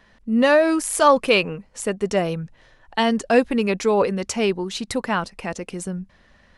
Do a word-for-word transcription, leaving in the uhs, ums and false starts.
"No sulking," said the dame, and opening a drawer in the table she took out a catechism.